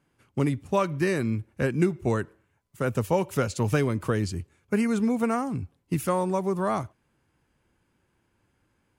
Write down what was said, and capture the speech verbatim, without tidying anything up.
When he plugged in at Newport at the folk festival, they went crazy. But he was moving on. He fell in love with rock.